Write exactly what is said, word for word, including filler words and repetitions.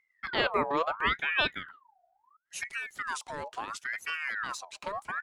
And I want to make a record. Support for this podcast and for your message come from